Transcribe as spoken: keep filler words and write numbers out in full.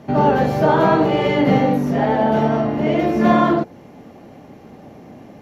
For a song in itself, it's not